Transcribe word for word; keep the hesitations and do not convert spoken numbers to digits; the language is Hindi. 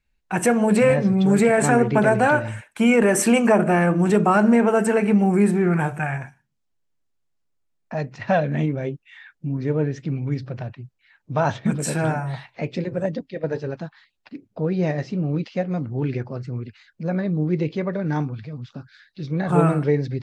अच्छा, मुझे मैं सोचूं मुझे कितना ऐसा मल्टी पता था टैलेंटेड है। कि ये रेसलिंग करता है, मुझे बाद में पता चला कि मूवीज भी बनाता है। अच्छा नहीं भाई, मुझे बस इसकी मूवीज पता थी, बाद में पता अच्छा। चला। एक्चुअली पता है जब क्या पता चला था कि कोई है ऐसी मूवी थी यार, मैं भूल गया कौन सी मूवी थी। मतलब मैंने मूवी देखी है बट मैं नाम भूल गया उसका, जिसमें ना रोमन हाँ। रेंस भी